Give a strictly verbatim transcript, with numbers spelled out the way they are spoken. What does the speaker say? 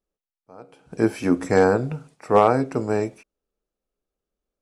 But if you can, try to make